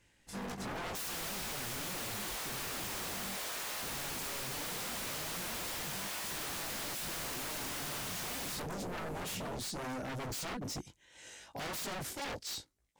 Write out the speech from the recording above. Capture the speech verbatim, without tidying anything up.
So those are our issues uh, of uncertainty. Also, faults.